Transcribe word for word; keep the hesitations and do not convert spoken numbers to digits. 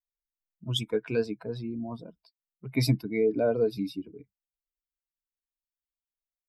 música clásica, así Mozart, porque siento que la verdad sí sirve.